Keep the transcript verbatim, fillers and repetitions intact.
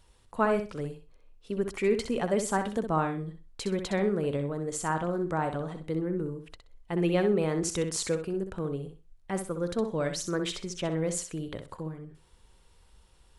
Quietly, he withdrew to the other side of the barn, to return later when the saddle and bridle had been removed, and the young man stood stroking the pony, as the little horse munched his generous feed of corn.